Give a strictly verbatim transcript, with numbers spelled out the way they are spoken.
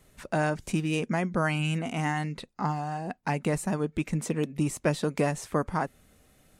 of T V Ate My Brain, and uh, I guess I would be considered the special guest for Pod